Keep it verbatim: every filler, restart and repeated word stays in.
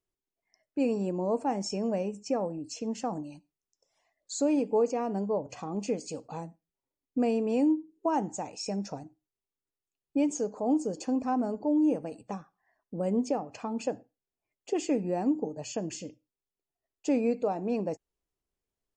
并以模范行为教育青少年，所以国家能够长治久安，美名万载相传。因此孔子称他们功业伟大，文教昌盛，这是远古的盛世。至于短命的